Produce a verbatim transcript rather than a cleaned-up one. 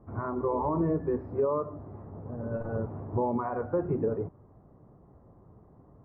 همراهان بسیار با معرفتی داریم.